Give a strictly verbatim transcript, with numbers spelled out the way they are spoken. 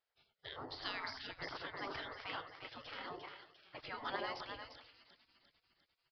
So grab something comfy if you can. If you're one of those people.